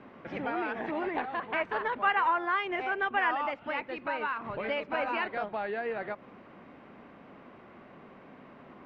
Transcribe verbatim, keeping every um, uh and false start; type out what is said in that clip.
Sí, para abajo. Eso no es para online, eso no es para no, después, de aquí después, para abajo. Después, ¿cierto? De acá para allá y de acá.